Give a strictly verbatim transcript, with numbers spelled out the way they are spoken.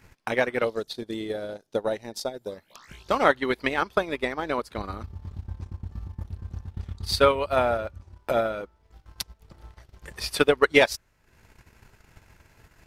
I got to get over to the uh, the right-hand side there. Don't argue with me. I'm playing the game. I know what's going on. So, uh, uh, to the yes.